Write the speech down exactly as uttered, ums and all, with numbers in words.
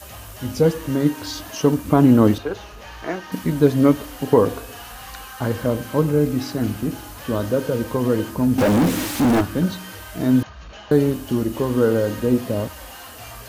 It just makes some funny noises and it does not work. I have already sent it to a data recovery company in Athens and they to recover data